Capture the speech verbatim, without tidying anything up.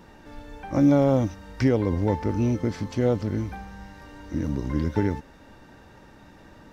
Она пела в оперном кафе-театре. У меня был великолепный